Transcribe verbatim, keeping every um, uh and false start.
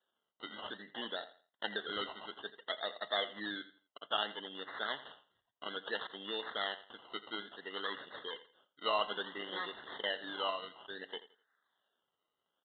that you shouldn't do that, and that about you abandoning yourself and adjusting yourself to, to, to the relationship, rather than being able to share who you are and doing it.